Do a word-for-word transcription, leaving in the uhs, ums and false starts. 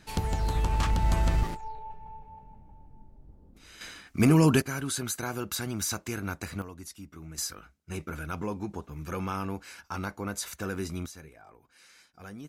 Minulou dekádu jsem strávil psaním satir na technologický průmysl. Nejprve na blogu, potom v románu a nakonec v televizním seriálu. Ale nic